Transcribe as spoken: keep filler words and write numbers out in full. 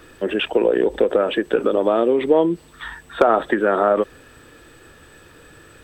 az iskolai oktatás itt ebben a városban. száztizenhárom